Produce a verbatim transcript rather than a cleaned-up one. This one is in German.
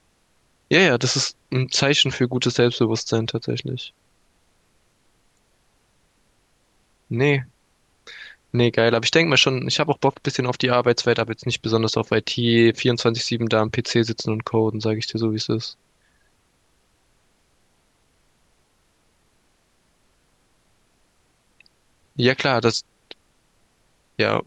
Ja, ja, das ist ein Zeichen für gutes Selbstbewusstsein tatsächlich. Nee, nee, geil. Aber ich denke mal schon, ich habe auch Bock ein bisschen auf die Arbeitswelt, aber jetzt nicht besonders auf I T, vierundzwanzig sieben da am P C sitzen und coden, sage ich dir so, wie es ist. Ja, klar, das, ja,